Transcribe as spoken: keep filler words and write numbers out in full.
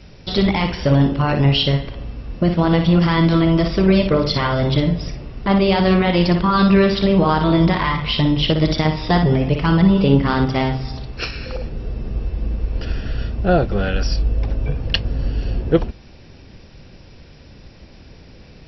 An excellent partnership, with one of you handling the cerebral challenges, and the other ready to ponderously waddle into action should the test suddenly become an eating contest. Oh, Gladys. Oop.